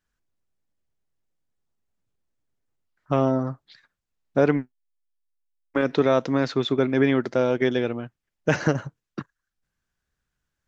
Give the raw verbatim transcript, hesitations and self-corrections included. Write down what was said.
हाँ। अरे मैं तो रात में सूसू करने भी नहीं उठता अकेले घर में।